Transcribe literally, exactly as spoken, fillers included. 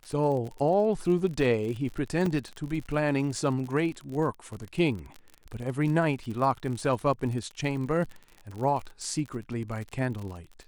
So all through the day he pretended to be planning some great work for the king, but every night he locked himself up in his chamber and wrought secretly by candlelight.